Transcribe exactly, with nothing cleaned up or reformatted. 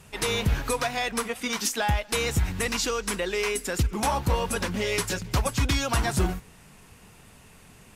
Go ahead, move your feet just like this. Then he showed me the latest. We walk over them haters. Now what you do, man, you so